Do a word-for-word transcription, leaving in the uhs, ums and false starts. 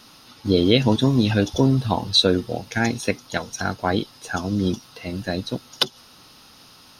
爺爺好鍾意去觀塘瑞和街食油炸鬼炒麵艇仔粥